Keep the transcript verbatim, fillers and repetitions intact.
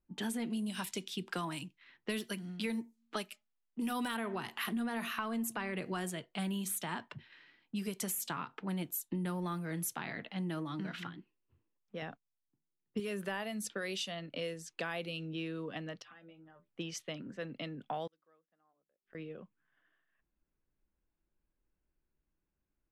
doesn't mean you have to keep going. There's like, mm. you're like, no matter what, no matter how inspired it was at any step, you get to stop when it's no longer inspired and no longer mm-hmm. fun. Yeah. Because that inspiration is guiding you and the timing of these things and, and all the growth and all of it for you.